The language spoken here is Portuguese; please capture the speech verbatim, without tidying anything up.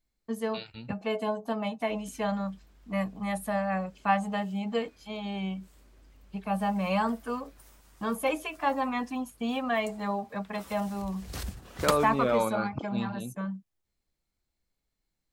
Mas eu, Uhum. eu pretendo também estar iniciando, né, nessa fase da vida de, de casamento. Não sei se casamento em si, mas eu, eu pretendo Aquela estar com a união, né? pessoa que eu me Uhum. relaciono.